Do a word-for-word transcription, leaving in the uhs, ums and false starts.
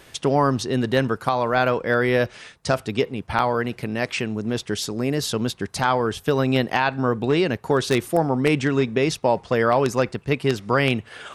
storms in the Denver, Colorado area. Tough to get any power, any connection with Mister Salinas, so Mister Towers filling in admirably. And, of course, a former Major League Baseball player. I always like to pick his brain